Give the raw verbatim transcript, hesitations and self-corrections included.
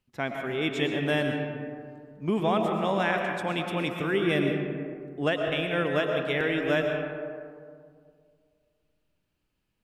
time free agent, and then move on from Nola after twenty twenty-three and let Painter, let McGarry, let